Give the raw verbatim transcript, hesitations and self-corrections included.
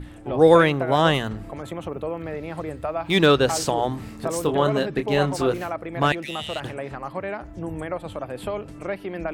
roaring lion. You know this psalm. It's the one that begins with, "My